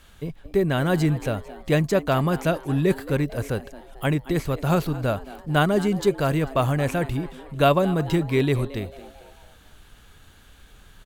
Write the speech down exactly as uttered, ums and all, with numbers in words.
ते नानाजींचा, त्यांच्या कामाचा उल्लेख करीत असत आणि ते स्वतःसुद्धा नानाजींचे कार्य पाहण्यासाठी गावांमध्ये गेले होते.